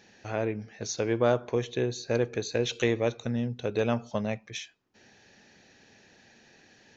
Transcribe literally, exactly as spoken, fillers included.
حریم حسابی باید پشت سر پسرش غیبت کنیم تا دلم خنک بشه.